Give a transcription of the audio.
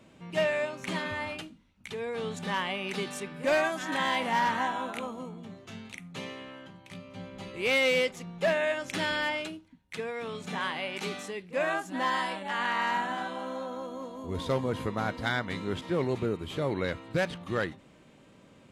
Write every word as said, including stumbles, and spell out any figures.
Girls' night, girls' night, it's a girls' night out. Yeah, it's a girls' night, girls' night, it's a girls' night out. Well, so much for my timing. There's still a little bit of the show left. That's great.